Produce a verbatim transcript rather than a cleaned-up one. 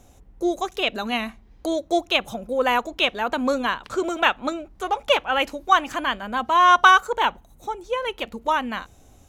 กูก็เก็บแล้วไงกูกูเก็บของกูแล้วกูเก็บแล้วแต่มึงอ่ะคือมึงแบบมึงจะต้องเก็บอะไรทุกวันขนาดนั้นนะบ้าป้าคือแบบคนที่อะไรเก็บทุกวันอ่ะ